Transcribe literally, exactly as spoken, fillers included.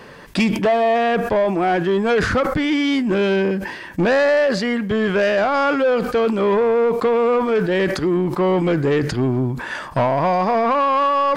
quittaient pas moins d'une chopine, mais ils buvaient à leur tonneau comme des trous, comme des trous. Oh, oh, oh.